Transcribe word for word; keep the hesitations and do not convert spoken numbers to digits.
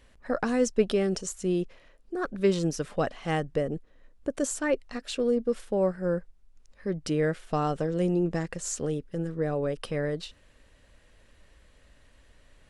Her eyes began to see, not visions of what had been, but the sight actually before her, her dear father leaning back asleep in the railway carriage.